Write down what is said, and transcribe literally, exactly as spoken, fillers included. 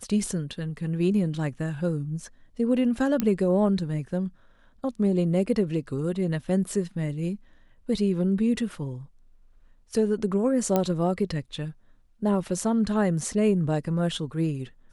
decent and convenient like their homes, they would infallibly go on to make them not merely negatively good, inoffensive merely, but even beautiful. So that the glorious art of architecture, now for some time slain by commercial greed,